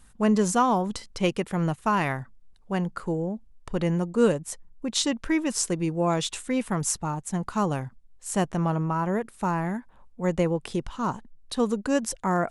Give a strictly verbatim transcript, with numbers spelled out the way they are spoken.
When dissolved, take it from the fire. When cool, put in the goods, which should previously be washed free from spots and color. Set them on a moderate fire where they will keep hot till the goods are